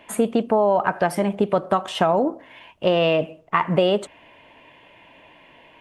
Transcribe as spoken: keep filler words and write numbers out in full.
así tipo actuaciones tipo talk show. Eh, de hecho,